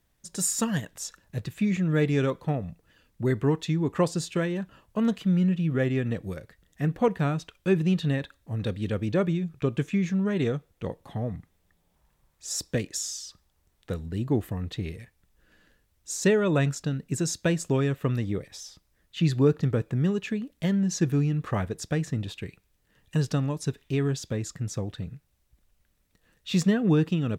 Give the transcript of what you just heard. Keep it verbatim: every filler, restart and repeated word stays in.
to science at diffusion radio dot com. We're brought to you across Australia on the Community Radio Network and podcast over the internet on w w w dot diffusion radio dot com. Space, the legal frontier. Sarah Langston is a space lawyer from the U S. She's worked in both the military and the civilian private space industry and has done lots of aerospace consulting. She's now working on a